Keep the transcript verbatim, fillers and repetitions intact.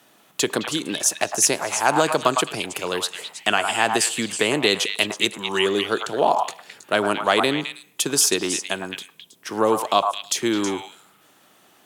to compete in this. At the same, I had like a bunch of painkillers, and I had this huge bandage, and it really hurt to walk. But I went right into the city and drove up to